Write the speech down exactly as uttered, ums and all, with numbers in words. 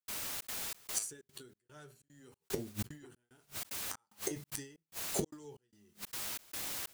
Cette gravure au burin a été coloriée.